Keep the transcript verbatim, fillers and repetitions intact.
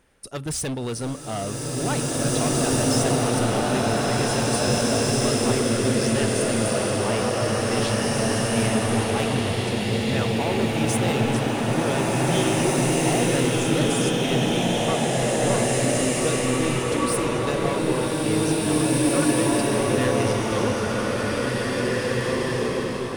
of the symbolism of light. I talked about that symbolism of light in the previous episode, what light represents, things like light, vision, and enlightenment. Now, all of these things would be all that exists in a perfect world, but we do see that our world is not perfect. There is no